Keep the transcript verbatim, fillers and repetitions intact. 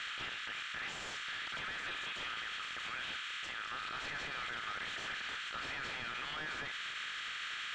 Así ha sido el Real Madrid. Así ha sido, no es de